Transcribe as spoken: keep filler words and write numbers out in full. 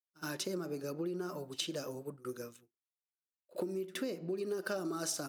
ate emabega bulina obukira obuddugavu. Ku mitwe bulinako amaaso